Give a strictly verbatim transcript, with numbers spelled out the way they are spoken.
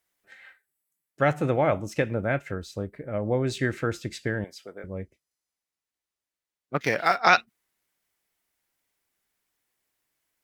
Breath of the Wild, let's get into that first. Like, uh, what was your first experience with it like? Okay, I I